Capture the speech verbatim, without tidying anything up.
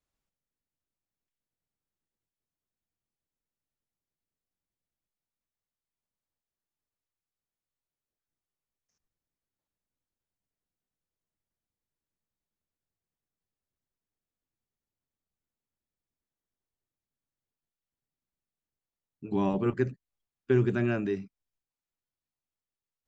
Guau, pero qué, pero qué tan grande.